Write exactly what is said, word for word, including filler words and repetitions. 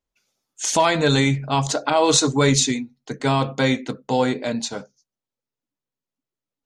Finally, after hours of waiting, the guard bade the boy enter.